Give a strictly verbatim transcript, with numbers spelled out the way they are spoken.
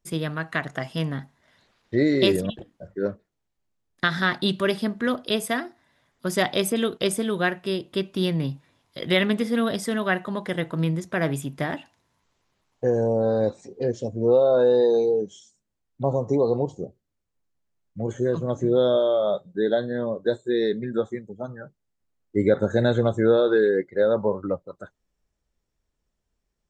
se llama Cartagena. Sí, Es, la ciudad. ajá, y por ejemplo, esa, o sea, ese, lu- ese lugar que, que tiene, ¿realmente es un, es un lugar como que recomiendes para visitar? Eh, esa ciudad es más antigua que Murcia. Murcia es una Ok. ciudad del año de hace mil doscientos años y Cartagena es una ciudad de- creada por los cartagineses.